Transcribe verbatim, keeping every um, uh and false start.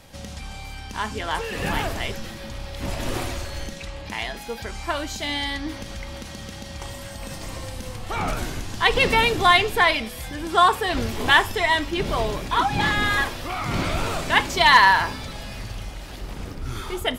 I'll heal after the blind sight. Okay, let's go for potion. I keep getting blind sights. This is awesome. Master and pupil. Oh yeah! Gotcha! You said